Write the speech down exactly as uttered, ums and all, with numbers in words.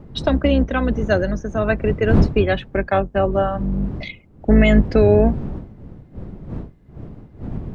Está um bocadinho traumatizada, não sei se ela vai querer ter outro filho, acho que por acaso ela, hum, comentou